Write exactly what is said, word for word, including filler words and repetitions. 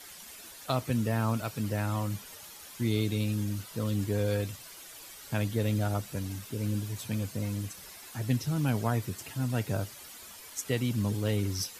up and down, up and down, creating, feeling good, kind of getting up and getting into the swing of things. I've been telling my wife it's kind of like a steady malaise